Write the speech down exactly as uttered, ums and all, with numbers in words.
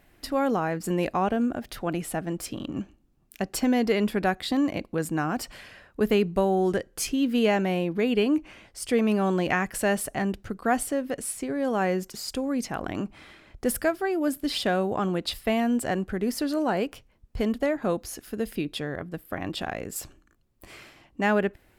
to our lives in the autumn of twenty seventeen. A timid introduction, it was not, with a bold T V M A rating, streaming-only access, and progressive serialized storytelling. Discovery was the show on which fans and producers alike pinned their hopes for the future of the franchise. Now it appears